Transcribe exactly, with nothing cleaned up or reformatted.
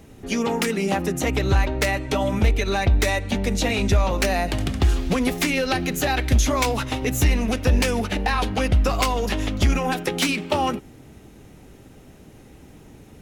You don't really have to take it like that, don't make it like that, you can change all that. When you feel like it's out of control, it's in with the new, out with the old. You don't have to keep on